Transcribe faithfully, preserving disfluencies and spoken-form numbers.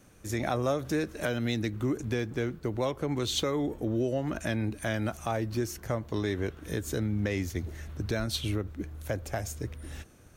I loved it. And I mean, the, the the the welcome was so warm, and and I just can't believe it. It's amazing. The dancers were fantastic.